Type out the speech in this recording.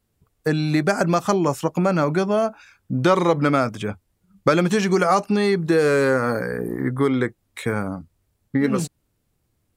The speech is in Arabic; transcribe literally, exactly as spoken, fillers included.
اللي بعد ما خلص رقمنها وقضى درب نماذجه. بعد لما تيجي يقول عطني يبدأ يقول لك